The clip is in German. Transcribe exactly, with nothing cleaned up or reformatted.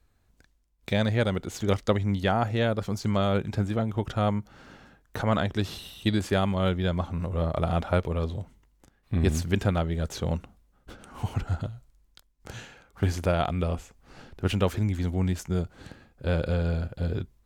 Gerne her damit. Es ist, glaube ich, ein Jahr her, dass wir uns die mal intensiv angeguckt haben. Kann man eigentlich jedes Jahr mal wieder machen oder alle anderthalb oder so. Mhm. Jetzt Winternavigation. Oder vielleicht ist es da ja anders. Da wird schon darauf hingewiesen, wo nächste äh, äh,